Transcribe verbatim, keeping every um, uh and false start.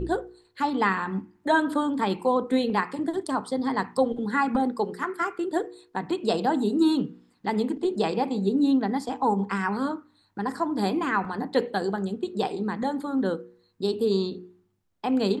thức, hay là đơn phương thầy cô truyền đạt kiến thức cho học sinh, hay là cùng hai bên cùng khám phá kiến thức. Và tiết dạy đó dĩ nhiên là những cái tiết dạy đó thì dĩ nhiên là nó sẽ ồn ào hơn, mà nó không thể nào mà nó trật tự bằng những tiết dạy mà đơn phương được. Vậy thì em nghĩ